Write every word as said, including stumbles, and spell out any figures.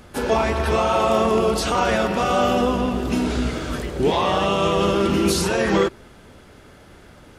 White clouds high above, once they were